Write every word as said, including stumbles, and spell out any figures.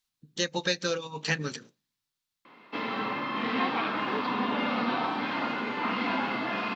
Tempo pay তোর fan বলতে পারো। হ্যাঁ হ্যাঁ, বুঝি।